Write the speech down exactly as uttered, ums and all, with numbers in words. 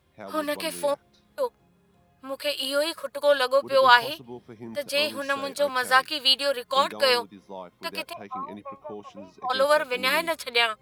हुन खे फोन कयो। मूंखे इहो ई खुटको लॻो पियो आहे त जे हुन मुंहिंजो मज़ाकी वीडियो रिकॉर्ड कयो त किथे फॉलोवर विञाए न छॾियां।